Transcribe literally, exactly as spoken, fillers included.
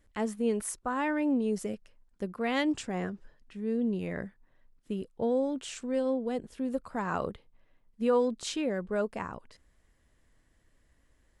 As the inspiring music, the grand tramp, drew near, the old shrill went through the crowd, the old cheer broke out.